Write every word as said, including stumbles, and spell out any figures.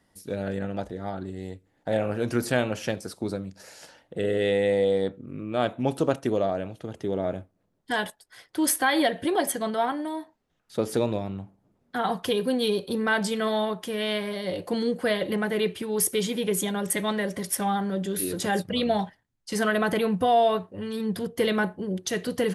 eh, i nanomateriali, eh, nano- introduzione alle nanoscienze, scusami. E, no, è molto particolare, molto particolare. Certo. Tu stai al primo e al secondo anno? Sto al secondo anno. Ah, ok, quindi immagino che comunque le materie più specifiche siano al secondo e al terzo anno, Sì, giusto? al Cioè al terzo anno. primo ci sono le materie un po' in tutte le, ma- cioè tutte le